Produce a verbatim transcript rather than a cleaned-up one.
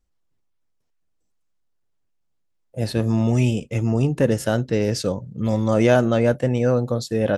Eso es muy, es muy interesante eso. No, no había, no había tenido en consideración